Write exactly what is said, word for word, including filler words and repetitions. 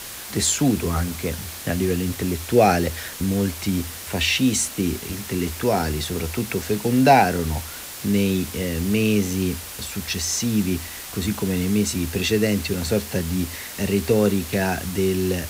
tessuto anche a livello intellettuale. Molti fascisti intellettuali soprattutto fecondarono nei eh, mesi successivi, così come nei mesi precedenti, una sorta di retorica del